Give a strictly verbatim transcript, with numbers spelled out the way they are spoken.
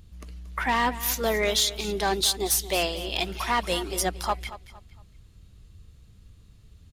Crab flourish in Dungeness Bay and crabbing is a popular